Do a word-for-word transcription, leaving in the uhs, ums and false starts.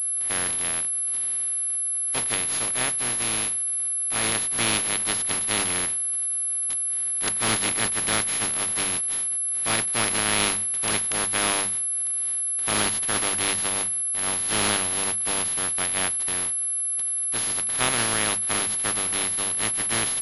And, uh, okay, so after the I S B had discontinued, there comes the introduction of the five point nine twenty-four valve Cummins turbo diesel, and I'll zoom in a little closer if I have to. This is a common rail Cummins turbo diesel introduced